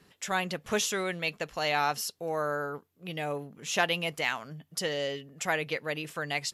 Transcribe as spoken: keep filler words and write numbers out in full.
trying to push through and make the playoffs or, you know, shutting it down to try to get ready for next